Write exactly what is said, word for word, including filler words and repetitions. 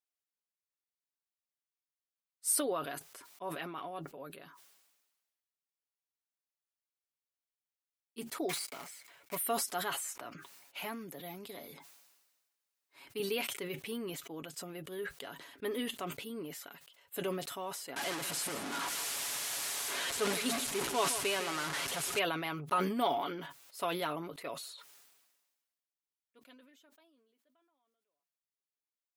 Såret av Emma Adbåge. I torsdags, på första rasten, hände det en grej. Vi lekte vid pingisbordet som vi brukar, men utan pingisrack, för de är trasiga eller försvunna. De riktigt bra spelarna kan spela med en banan, sa Jarmo till oss. Då kan du väl köpa in lite bananer då?